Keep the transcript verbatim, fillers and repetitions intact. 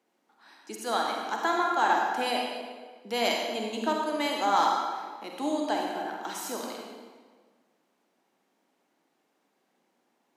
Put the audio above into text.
実はね、頭から手で、ね、に画目が胴体から足をね